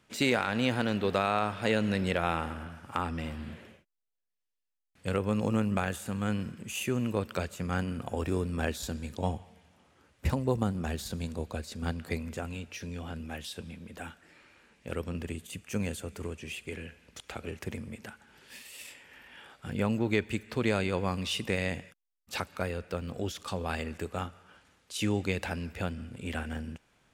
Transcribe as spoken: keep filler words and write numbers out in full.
지 아니하는도다 하였느니라. 아멘. 여러분, 오늘 말씀은 쉬운 것 같지만 어려운 말씀이고 평범한 말씀인 것 같지만 굉장히 중요한 말씀입니다. 여러분들이 집중해서 들어주시기를 부탁을 드립니다. 영국의 빅토리아 여왕 시대 작가였던 오스카 와일드가 지옥의 단편이라는